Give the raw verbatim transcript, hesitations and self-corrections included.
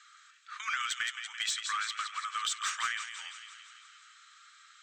Who knows, maybe we'll be surprised by one of those cryo vaults.